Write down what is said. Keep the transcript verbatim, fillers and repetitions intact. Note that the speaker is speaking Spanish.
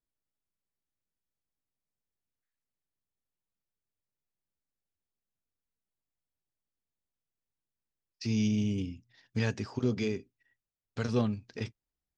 Sí, mira, te juro que, perdón, es